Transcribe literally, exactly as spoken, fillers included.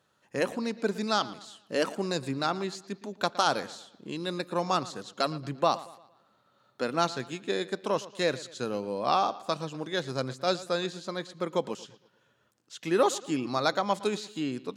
Έχουν υπερδυνάμεις. Έχουν δυνάμεις τύπου κατάρες. Είναι νεκρομάνσερς. Κάνουν debuff. Περνάς εκεί και, και τρως κέρς, ξέρω εγώ. Α, θα χασμουριέσαι, θα νιστάζεις, θα είσαι σαν να έχεις υπερκόπωση. Σκληρό skill, μαλάκα, με αυτό ισχύει. Τότε